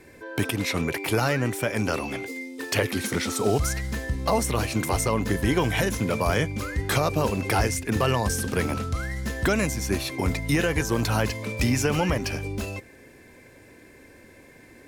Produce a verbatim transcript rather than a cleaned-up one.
beginnt schon mit kleinen Veränderungen. Täglich frisches Obst, ausreichend Wasser und Bewegung helfen dabei, Körper und Geist in Balance zu bringen. Gönnen Sie sich und Ihrer Gesundheit diese Momente.